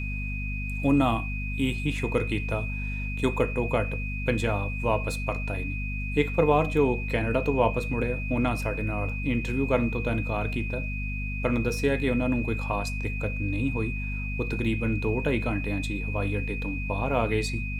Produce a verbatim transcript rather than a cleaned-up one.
ਉਹਨਾਂ ਇਹੀ ਸ਼ੁਕਰ ਕੀਤਾ ਕਿ ਉਹ ਘੱਟੋ ਘੱਟ ਪੰਜਾਬ ਵਾਪਸ ਪਰਤ ਆਏ ਨੇ। ਇੱਕ ਪਰਿਵਾਰ ਜੋ ਕੈਨੇਡਾ ਤੋਂ ਵਾਪਸ ਮੁੜਿਆ, ਉਹਨਾਂ ਸਾਡੇ ਨਾਲ ਇੰਟਰਵਿਊ ਕਰਨ ਤੋਂ ਤਾਂ ਇਨਕਾਰ ਕੀਤਾ, ਪਰ ਉਹਨਾਂ ਦੱਸਿਆ ਕਿ ਉਹਨਾਂ ਨੂੰ ਕੋਈ ਖਾਸ ਦਿੱਕਤ ਨਹੀਂ ਹੋਈ। ਉਹ ਤਕਰੀਬਨ ਦੋ ਢਾਈ ਘੰਟਿਆਂ 'ਚ ਹੀ ਹਵਾਈ ਅੱਡੇ ਤੋਂ ਬਾਹਰ ਆ ਗਏ ਸੀ।